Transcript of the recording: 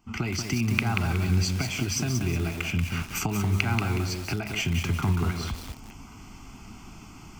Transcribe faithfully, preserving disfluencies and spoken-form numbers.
placed Dean Gallo in the Special Assembly election following Gallo's election to Congress.